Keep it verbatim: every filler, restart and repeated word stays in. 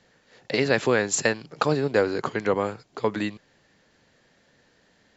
I use my phone and send cause you know there was a Korean drama Goblin